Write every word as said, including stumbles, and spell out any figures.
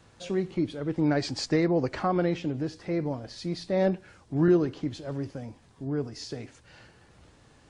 Keeps everything nice and stable. The combination of this table and a C-stand really keeps everything really safe.